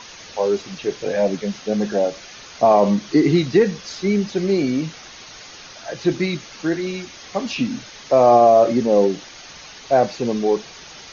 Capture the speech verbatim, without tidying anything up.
partisanship they have against Democrats. Um, it, he did seem to me to be pretty punchy, uh, you know, absent a more